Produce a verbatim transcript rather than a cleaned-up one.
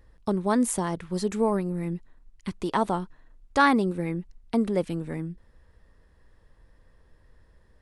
On one side was a drawing room, at the other, dining room and living room.